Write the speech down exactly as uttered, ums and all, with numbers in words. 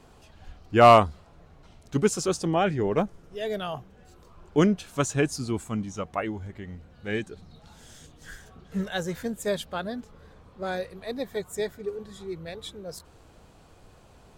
Ja, du bist das erste Mal hier, oder? Ja, genau. Und was hältst du so von dieser Biohacking-Welt? Also ich finde es sehr spannend, weil im Endeffekt sehr viele unterschiedliche Menschen das